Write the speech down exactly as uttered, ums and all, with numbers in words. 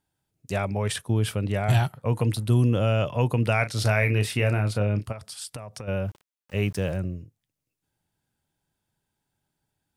ja, mooiste koers van het jaar. Ja. Ook om te doen, uh, ook om daar te zijn. Siena is een prachtige stad, uh, eten en